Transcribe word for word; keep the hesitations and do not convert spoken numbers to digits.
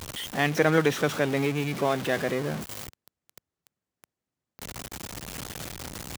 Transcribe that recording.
And फिर हम लोग डिस्कस कर लेंगे कि, कि कौन क्या करेगा।